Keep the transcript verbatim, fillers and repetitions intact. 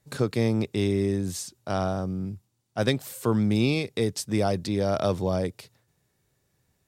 cooking is, um, I think for me, it's the idea of like